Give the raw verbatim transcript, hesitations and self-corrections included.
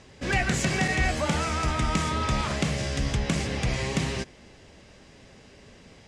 Never say never.